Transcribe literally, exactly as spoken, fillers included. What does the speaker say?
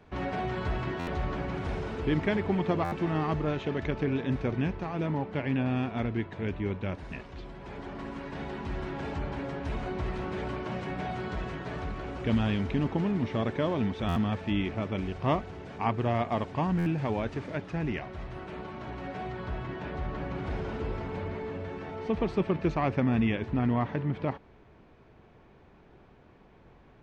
بإمكانكم متابعتنا عبر شبكة الإنترنت على موقعنا أرابيك راديو دوت نت، كما يمكنكم المشاركة والمساهمة في هذا اللقاء عبر أرقام الهواتف التالية: صفر صفر تسعة ثمانية اثنان واحد مفتاح